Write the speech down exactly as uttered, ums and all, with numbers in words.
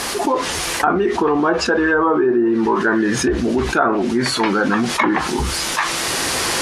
ko amikoro make ariyo yababereye imbogamizi mu gutanga ubwisungane mu kwivuza.